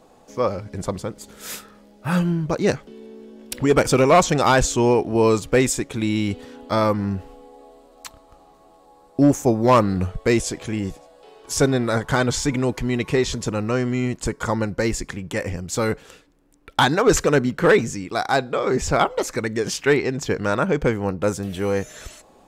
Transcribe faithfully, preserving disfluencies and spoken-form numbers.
fur in some sense. Um, but yeah, we are back. So the last thing I saw was basically um, All For One basically sending a kind of signal communication to the Nomu to come and basically get him. So I know it's gonna be crazy, like I know, so I'm just gonna get straight into it, man. I hope everyone does enjoy.